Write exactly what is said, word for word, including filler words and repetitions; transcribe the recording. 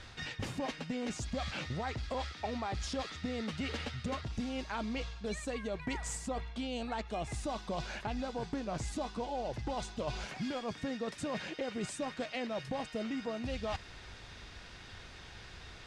Fuck, then step right up on my chucks, then get ducked in. I meant to say a bitch suck in like a sucker. I never been a sucker or a buster. Middle finger to every sucker and a buster. Leave a nigga